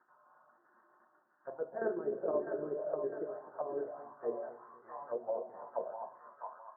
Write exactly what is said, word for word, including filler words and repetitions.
I prepared myself and myself to get college and take a walk in the park.